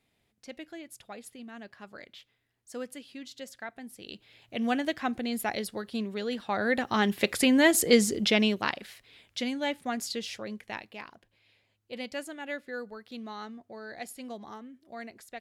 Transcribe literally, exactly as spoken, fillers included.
Typically, it's twice the amount of coverage. So it's a huge discrepancy. And one of the companies that is working really hard on fixing this is Jenny Life. Jenny Life wants to shrink that gap. And it doesn't matter if you're a working mom or a single mom or an expectant